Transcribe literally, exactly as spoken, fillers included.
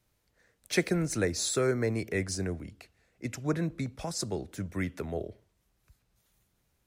Chickens lay so many eggs in a week, it wouldn't be possible to breed them all.